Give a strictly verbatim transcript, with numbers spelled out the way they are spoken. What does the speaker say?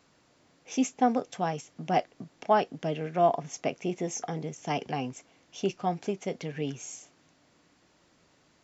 he stumbled twice but buoyed by the roar of spectators on the sidelines he completed the race